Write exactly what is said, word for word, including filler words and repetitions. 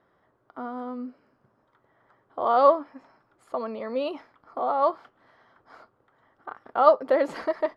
Um, hello? Someone near me? Hello? Oh, there's